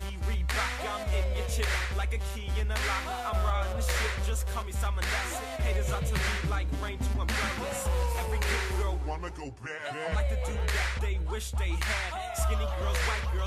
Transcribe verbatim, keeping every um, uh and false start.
Reebok, I'm hitting your chip like a key in a lock. I'm riding the ship, just call me Salmonella. Haters out to me like rain to umbrellas. Every good girl wanna go bad. I'm like the dude that they wish they had. Skinny girls, white girls.